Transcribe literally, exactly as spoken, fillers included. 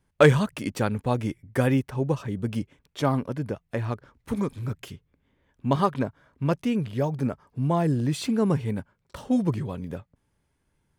ꯑꯩꯍꯥꯛꯀꯤ ꯏꯆꯥꯅꯨꯄꯥꯒꯤ ꯒꯥꯔꯤ ꯊꯧꯕ ꯍꯩꯕꯒꯤ ꯆꯥꯡ ꯑꯗꯨꯗ ꯑꯩꯍꯥꯛ ꯄꯨꯡꯉꯛ-ꯉꯛꯈꯤ ꯫ ꯃꯍꯥꯛꯅ ꯃꯇꯦꯡ ꯌꯥꯎꯗꯅ ꯃꯥꯏꯜ ꯂꯤꯁꯤꯡ ꯑꯃ ꯍꯦꯟꯅ ꯊꯧꯕꯒꯤ ꯋꯥꯅꯤꯗꯥ !